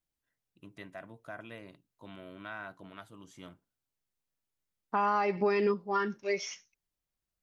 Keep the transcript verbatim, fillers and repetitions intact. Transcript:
intentar buscarle como una, como una solución. Ay, bueno, Juan, pues.